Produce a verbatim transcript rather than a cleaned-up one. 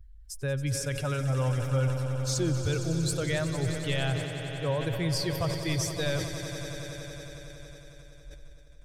Vissa kallar den här dagen för superonsdagen och ja, det finns ju faktiskt